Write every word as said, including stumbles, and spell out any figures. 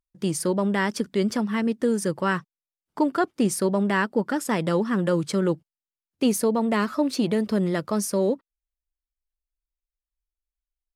tỷ số bóng đá trực tuyến trong hai mươi tư giờ qua. Cung cấp tỷ số bóng đá của các giải đấu hàng đầu châu lục. Tỷ số bóng đá không chỉ đơn thuần là con số,